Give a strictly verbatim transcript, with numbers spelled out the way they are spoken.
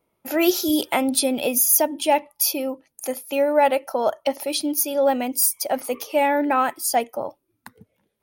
Every heat engine is subject to the theoretical efficiency limits of the Carnot cycle.